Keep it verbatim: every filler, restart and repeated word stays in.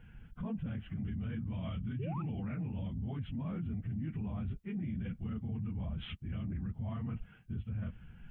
Contacts can be made via digital or analog voice modes and can utilize any network or device. The only requirement is to have